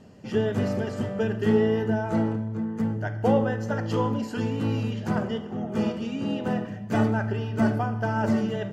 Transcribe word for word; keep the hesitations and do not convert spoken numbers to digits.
Že my sme super trieda, tak povedz, na čo myslíš a hneď uvidíme, kam na krídlach fantázie